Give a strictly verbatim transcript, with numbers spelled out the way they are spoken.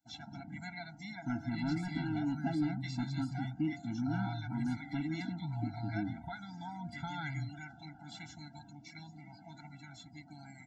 O sea, para primer garantía, la garantía esa ya está, esto es una, el primer requerimiento bancario. ¿Cuál no tiene que durar todo el proceso de construcción de los cuatro millones y pico de